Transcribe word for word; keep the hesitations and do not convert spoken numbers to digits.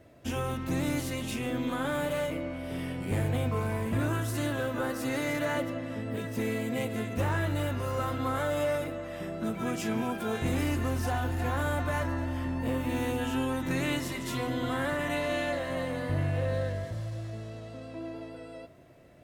Тысячи морей, я не боюсь тебя потерять, ведь ты никогда не была моей. Но почему в твоих глазах опять я вижу тысячи морей?